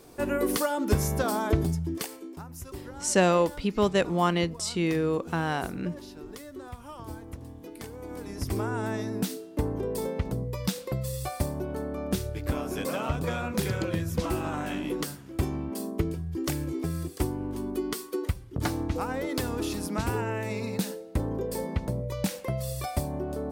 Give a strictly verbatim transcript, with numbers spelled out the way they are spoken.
From the start. So people that wanted to um, because the doggone girl is mine. I know she's mine.